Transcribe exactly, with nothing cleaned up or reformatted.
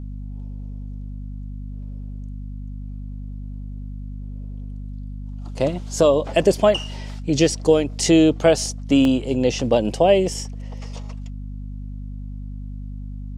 Okay, so at this point, you're just going to press the ignition button twice.